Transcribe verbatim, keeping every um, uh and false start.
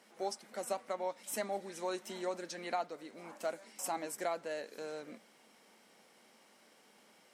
postupka zapravo se mogu izvoditi i određeni radovi unutar same zgrade